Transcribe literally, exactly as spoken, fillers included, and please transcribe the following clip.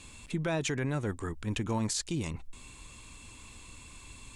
He badgered another group into going skiing.